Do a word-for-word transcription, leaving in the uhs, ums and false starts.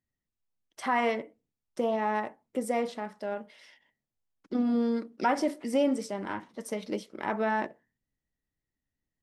Teil der Gesellschaft dort. Mm, Manche sehen sich danach tatsächlich, aber